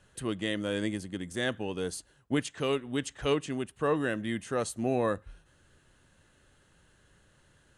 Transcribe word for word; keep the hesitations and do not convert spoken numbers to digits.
to a game that I think is a good example of this. Which coach, which coach and which program do you trust more?